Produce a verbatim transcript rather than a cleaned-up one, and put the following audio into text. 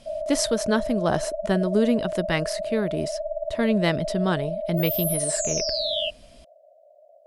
This was nothing less than the looting of the bank's securities, turning them into money and making his escape.